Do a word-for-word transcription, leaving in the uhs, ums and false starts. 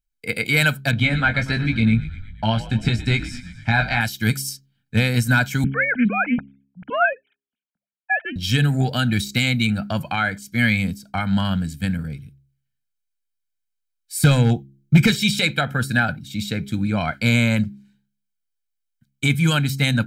And again, like I said in the beginning, all statistics have asterisks. It's not true. General understanding of our experience, our mom is venerated. So, because she shaped our personality, she shaped who we are. And if you understand the